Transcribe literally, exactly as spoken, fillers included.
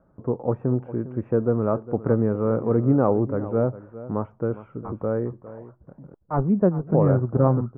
to osiem czy, czy siedem lat po premierze oryginału, także masz też tutaj... A widać, że to nie jest gra